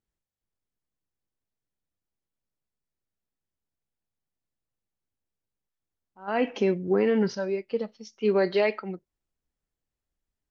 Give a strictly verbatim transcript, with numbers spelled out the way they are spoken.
Ay, qué bueno, no sabía que era festivo allá y como,